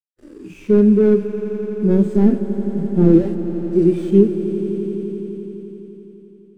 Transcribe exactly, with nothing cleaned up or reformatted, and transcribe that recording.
Schönberg, Mozart, Haydn, Debussy,